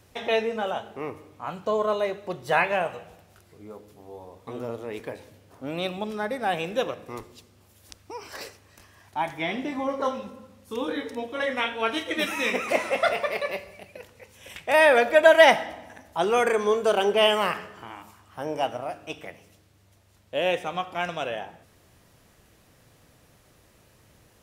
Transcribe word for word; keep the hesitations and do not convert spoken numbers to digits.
ಕೈದಿನಲ್ಲ ಅಂಥವ್ರೆಲ್ಲ ಇಪ್ಪ ಜಾಗ ಅದು ಅಯ್ಯಪ್ಪೋ ಹಂಗಾದ್ರೆ ಈ ಕಡೆ ನೀನು ಮುಂದೆ ನಡಿ ನಾ ಹಿಂದೆ ಬರ್ತೀನಿ ಆ ಗಂಟಿಗೆ ಹುಡ್ಕ ಸೂರ್ಯ ಮುಕ್ಕಳಿಗೆ ನಾಲ್ಕು ಒದಕಿದ್ದೀನಿ ಏ ವೆಂಕಟವ್ರೆ ಅಲ್ಲಿ ನೋಡ್ರಿ ಮುಂದೆ ರಂಗಾಯಣ ಹಂಗಾದ್ರೆ ಈ ಕಡೆ ಏ ಸಮ ಕಾಣ್ ಮರೆಯ